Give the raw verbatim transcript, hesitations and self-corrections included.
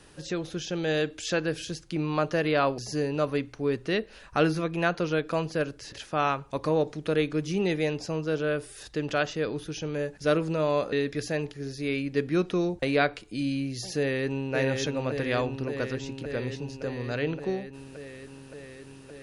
Usłyszymy przede wszystkim materiał z nowej płyty, ale z uwagi na to, że koncert trwa około półtorej godziny, więc sądzę, że w tym czasie usłyszymy zarówno piosenki z jej debiutu, jak i z najnowszego materiału, który ukazał się kilka miesięcy temu na rynku.